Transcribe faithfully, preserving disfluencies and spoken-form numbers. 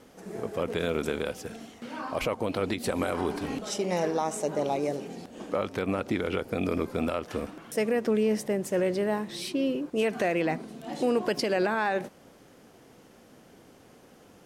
partenerul de viață. Așa contradicția am mai avut. Cine lasă de la el? Alternative, așa când unul, când altul. Secretul este înțelegerea și iertările. Unul pe celălalt.